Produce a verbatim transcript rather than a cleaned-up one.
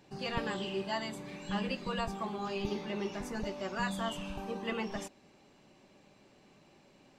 Quieran habilidades agrícolas como en implementación de terrazas, implementación